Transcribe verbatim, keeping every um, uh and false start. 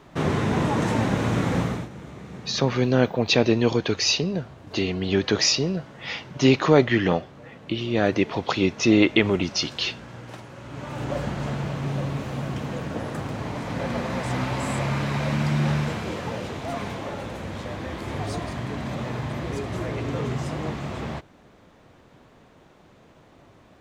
Son venin contient des neurotoxines, des myotoxines, des coagulants et a des propriétés hémolytiques.